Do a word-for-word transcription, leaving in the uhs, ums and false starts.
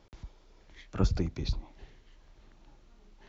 простые песни